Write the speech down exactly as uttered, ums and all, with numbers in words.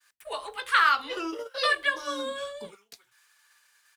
ผัวอุปถัมภ์ลดน้ำมือ